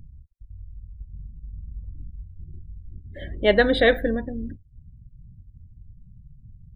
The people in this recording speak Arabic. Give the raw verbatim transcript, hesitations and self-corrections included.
يعني ده مش عيب في المكنة دي؟